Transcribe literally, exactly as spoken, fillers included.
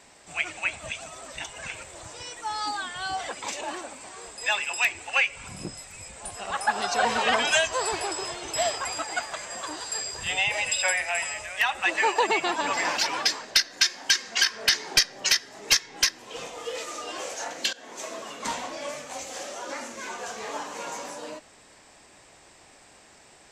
Wait, wait, wait. Nelly, away, away. Do you need me to show you how you do it? Yep, I do. I need to show you how to do it.